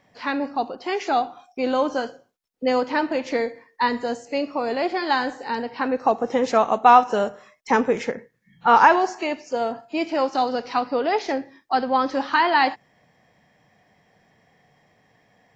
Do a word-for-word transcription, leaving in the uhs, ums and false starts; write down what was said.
chemical potential below the nil temperature and the spin correlation length and the chemical potential above the temperature. Uh, I will skip the details of the calculation, but want to highlight